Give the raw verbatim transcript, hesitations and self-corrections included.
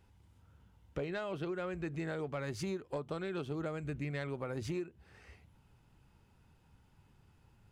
Peinado seguramente tiene algo para decir, Otonero seguramente tiene algo para decir.